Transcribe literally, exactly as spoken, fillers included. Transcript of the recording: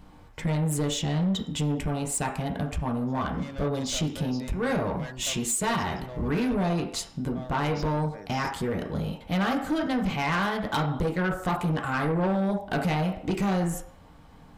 transitioned June twenty-second of twenty-one. But when she came through, she said, rewrite the Bible accurately. And I couldn't have had a bigger fucking eye roll, okay? Because